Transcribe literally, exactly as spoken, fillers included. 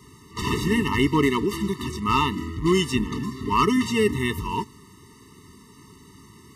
자신의 라이벌이라고 생각하지만 루이지는 와루이지에 대해서